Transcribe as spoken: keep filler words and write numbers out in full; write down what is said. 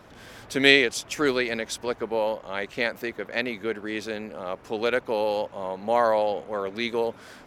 To me, it's truly inexplicable. I can't think of any good reason, uh, political, uh, moral, or legal,